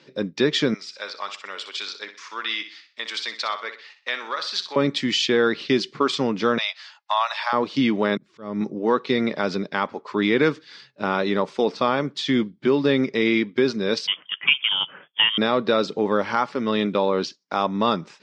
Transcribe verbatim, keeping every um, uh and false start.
addictions as entrepreneurs, which is a pretty interesting topic. And Russ is going to share his personal journey on how he went from working as an Apple creative, uh, you know, full time to building a business now does over half a million dollars a month.